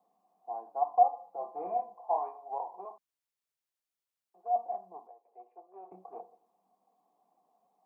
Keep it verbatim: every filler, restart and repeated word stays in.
For example, the vein coring work will and movement will be good.